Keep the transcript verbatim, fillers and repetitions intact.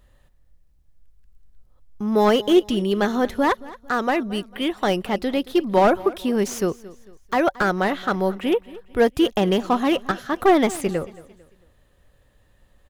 মই এই তিনি মাহত হোৱা আমাৰ বিক্ৰীৰ সংখ্যাটো দেখি বৰ সুখী হৈছোঁ আৰু আমাৰ সামগ্ৰীৰ প্ৰতি এনে সঁহাৰি আশা কৰা নাছিলোঁ।